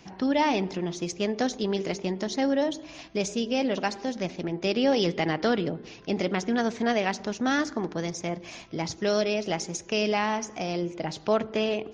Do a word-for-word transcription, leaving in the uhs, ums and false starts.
Factura entre unos seiscientos y mil trescientos euros. Le siguen los gastos de cementerio y el tanatorio, entre más de una docena de gastos más, como pueden ser las flores, las esquelas, el transporte.